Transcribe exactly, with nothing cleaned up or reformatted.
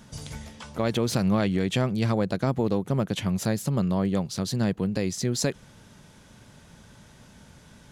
各位早晨，我係余偉章，以下為大家報道今日嘅詳細新聞內容。首先係本地消息。